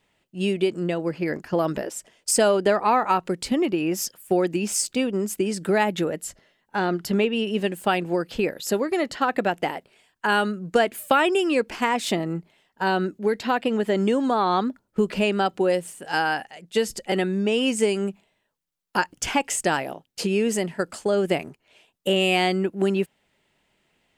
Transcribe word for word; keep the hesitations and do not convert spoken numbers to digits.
you didn't know were here in Columbus. So there are opportunities for these students, these graduates, um, to maybe even find work here. So we're going to talk about that. Um, but finding your passion, um, we're talking with a new mom who came up with uh, just an amazing uh, textile to use in her clothing. And when you